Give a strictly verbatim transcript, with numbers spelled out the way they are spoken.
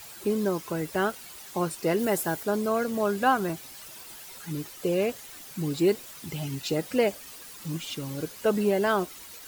की नकळटां हॉस्टेल मॅसांतलो नळ मोडलो हांवें आनी ते म्हजेर धेंगशेतले म्हूण शर्त भियेलां हांव.